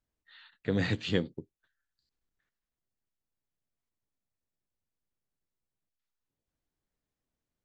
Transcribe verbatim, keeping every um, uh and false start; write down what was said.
que me dé tiempo.